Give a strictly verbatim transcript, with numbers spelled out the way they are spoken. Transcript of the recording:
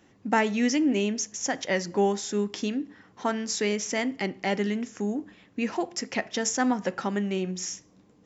by using names such as Goh Soo Khim Hon Sui Sen and Adeline Foo we hope to capture some of the common names